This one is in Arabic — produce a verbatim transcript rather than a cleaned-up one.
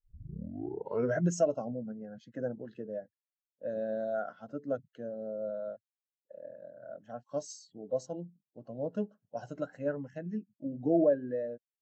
أنا باحب السلطة عمومًا يعني، عشان كده أنا باقول كده يعني. آآ حاطط لك آآ مش عارف خس وبصل وطماطم، وحاطط لك خيار مخلل، وجوّه ال